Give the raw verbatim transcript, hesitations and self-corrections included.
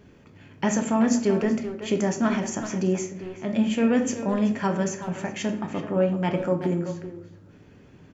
As a foreign student, she does not have subsidies, and insurance only covers a fraction of her growing medical bills.